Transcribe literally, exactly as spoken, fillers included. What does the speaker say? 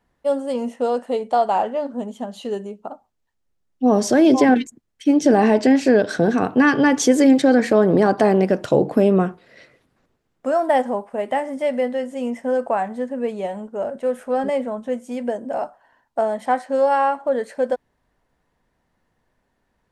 用自行车可以到达任何你想去的地方。哦，所以这样听起来还真是很好。那那骑自行车的时候，你们要戴那个头盔吗？不用戴头盔，但是这边对自行车的管制特别严格，就除了那种最基本的，嗯、刹车啊或者车灯。